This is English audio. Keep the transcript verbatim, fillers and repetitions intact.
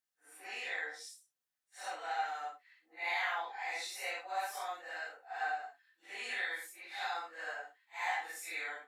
leaders to love. Now, as you said, what's on the uh, leaders become the atmosphere.